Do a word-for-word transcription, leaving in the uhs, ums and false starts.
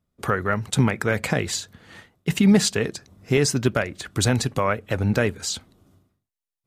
programme to make their case. If you missed it, here's the debate presented by Evan Davis.